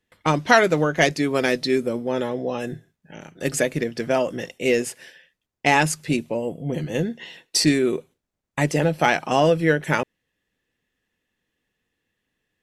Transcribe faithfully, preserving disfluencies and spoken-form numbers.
Um, part of the work I do when I do the one-on-one uh, executive development is ask people, women, to identify all of your accounts